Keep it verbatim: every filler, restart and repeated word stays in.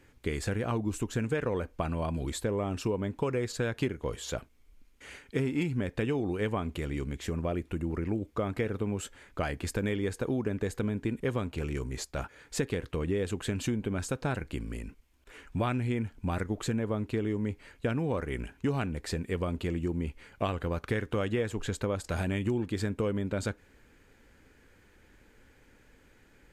Keisari Augustuksen verollepanoa muistellaan Suomen kodeissa ja kirkoissa. Ei ihme, että jouluevankeliumiksi on valittu juuri Luukkaan kertomus kaikista neljästä Uuden testamentin evankeliumista. Se kertoo Jeesuksen syntymästä tarkimmin. Vanhin, Markuksen evankeliumi, ja nuorin, Johanneksen evankeliumi, alkavat kertoa Jeesuksesta vasta hänen julkisen toimintansa